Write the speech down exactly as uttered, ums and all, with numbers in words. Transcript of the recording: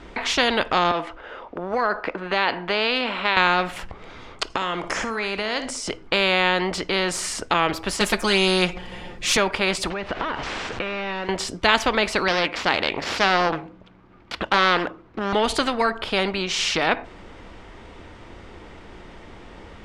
Action of work that they have um, created and is um, specifically showcased with us, and that's what makes it really exciting. So um, most of the work can be shipped